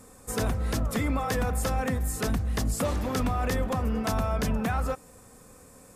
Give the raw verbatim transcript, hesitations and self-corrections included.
Ты моя царица, сок мой Марья Ивановна, меня за...